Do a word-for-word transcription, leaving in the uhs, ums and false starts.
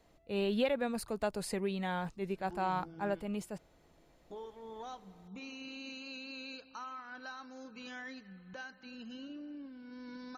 E ieri abbiamo ascoltato Serena, dedicata alla tennista.